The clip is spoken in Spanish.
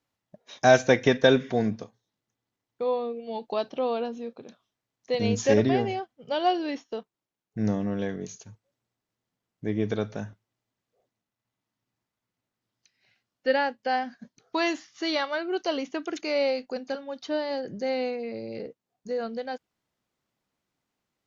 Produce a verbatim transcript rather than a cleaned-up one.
¿Hasta qué tal punto? Como cuatro horas, yo creo. Tenía ¿En serio? intermedio, ¿no lo has visto? No, no la he visto. ¿De qué trata? Trata, pues se llama El Brutalista porque cuentan mucho de, de, de dónde nació.